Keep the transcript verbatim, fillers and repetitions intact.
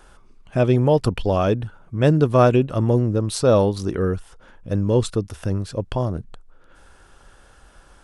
Having multiplied, men divided among themselves the earth, and most of the things upon it.